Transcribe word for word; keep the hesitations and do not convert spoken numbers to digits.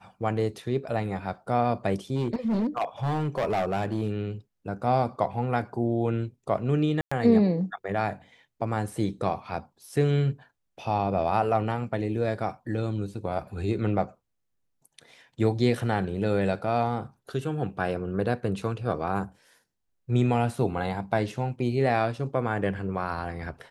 วันเดย์ทริปอะไรเงี้ยครับก็ไปที่อือหือเกาะห้องเกาะเหล่าลาดิงแล้วก็เกาะห้องลากูนเกาะนู่นนี่นั่นอะไรอืเงี้ยผมจำมไม่ได้ประมาณสี่เกาะครับซึ่งพอแบบว่าเรานั่งไปเรื่อยๆก็เริ่มรู้สึกว่าเฮ้ยมันแบบโยกเยกขนาดนี้เลยแล้วก็คือช่วงผมไปอะมันไม่ได้เป็นช่วงที่แบบว่ามีมรสุมอะไรครับไปช่วงปีที่แล้วช่วงประมาณเดือนธันวาอะไรเงี้ยครับ